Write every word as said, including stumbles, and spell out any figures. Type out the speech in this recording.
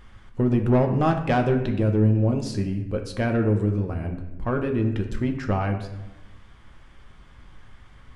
For they dwelt not gathered together in one city, but scattered over the land, parted into three tribes,